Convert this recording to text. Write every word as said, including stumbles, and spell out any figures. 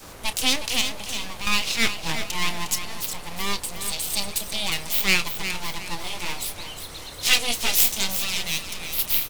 The campaign became a very hot one during which most of the Marxists seemed to be on the side of the political leaders. Heavy fisting and activists.